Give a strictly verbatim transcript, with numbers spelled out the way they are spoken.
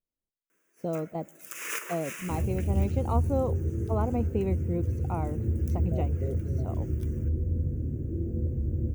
So that's uh, my favorite generation. Also, a lot of my favorite groups are second gen groups. So